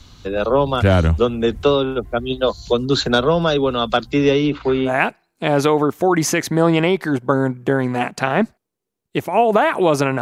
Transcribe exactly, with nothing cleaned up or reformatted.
de Roma, claro. donde todos los caminos conducen a Roma, y bueno, a partir de ahí fui... That, as over forty-six million acres burned during that time. If all that wasn't enough,